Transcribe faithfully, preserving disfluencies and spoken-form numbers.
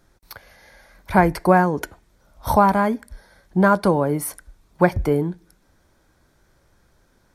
Rhaid gweld. Chwarae. Nad oes. Wedyn.